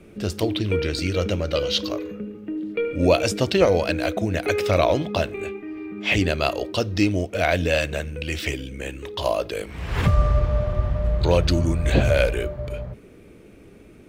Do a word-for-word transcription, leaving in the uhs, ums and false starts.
تستوطن جزيرة مدغشقر، وأستطيع أن أكون أكثر عمقاً حينما أقدم إعلاناً لفيلم قادم. رجل هارب.